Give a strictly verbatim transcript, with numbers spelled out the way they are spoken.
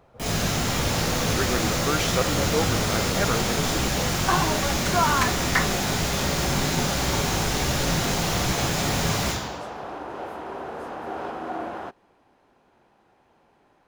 Triggering the first sudden overdrive I've ever been seen. Oh my god!